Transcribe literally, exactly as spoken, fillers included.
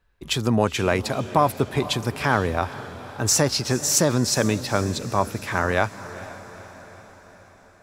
pitch of the modulator above the pitch of the carrier and set it at seven semitones above the carrier.